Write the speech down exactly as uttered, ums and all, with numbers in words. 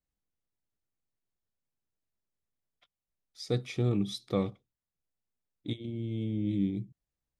Sete anos, tá. E